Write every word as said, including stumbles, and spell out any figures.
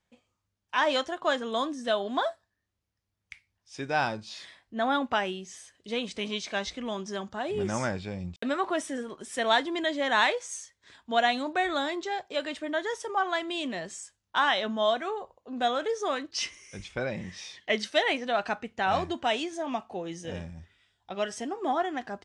Ah, e outra coisa, Londres é uma... cidade. Não é um país. Gente, tem gente que acha que Londres é um país. Mas não é, gente. É a mesma coisa ser lá de Minas Gerais, morar em Uberlândia, e alguém te pergunta, onde é que você mora lá em Minas? Ah, eu moro em Belo Horizonte. É diferente. É diferente, entendeu? A capital é. do país é uma coisa. É. Agora, você não mora na capital.